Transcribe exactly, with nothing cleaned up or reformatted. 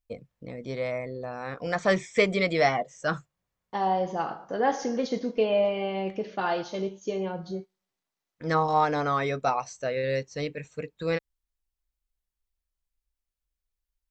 Sì, devo dire il- una salsedine diversa. Eh, esatto. Adesso invece tu che, che fai? C'hai lezioni oggi? No, no, no, io basta, io le lezioni per fortuna